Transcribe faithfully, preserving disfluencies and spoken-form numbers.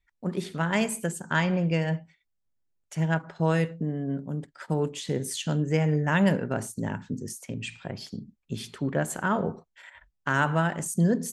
Und ich weiß, dass einige Therapeuten und Coaches schon sehr lange über das Nervensystem sprechen. Ich tue das auch. Aber es nützt